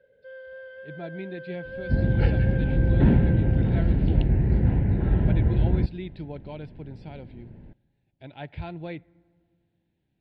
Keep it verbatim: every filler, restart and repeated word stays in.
It might mean that you have first to do something that you weren't really preparing for, but it will always lead to what God has put inside of you. And I can't wait